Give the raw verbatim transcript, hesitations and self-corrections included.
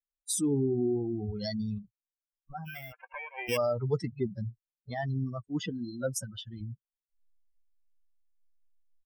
سو يعني مهما تطور هو روبوتك جدا، يعني ما فيهوش اللمسة البشرية.